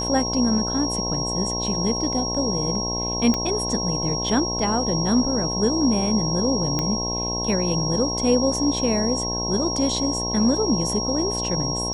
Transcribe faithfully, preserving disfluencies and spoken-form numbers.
reflecting on the consequences, she lifted up the lid, and instantly there jumped out a number of little men and little women, carrying little tables and chairs, little dishes, and little musical instruments.